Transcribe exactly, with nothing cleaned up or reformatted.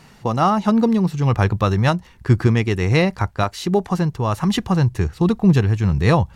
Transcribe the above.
거나 현금 영수증을 발급받으면 그 금액에 대해 각각 십오 퍼센트와 삼십 퍼센트 소득공제를 해주는데요.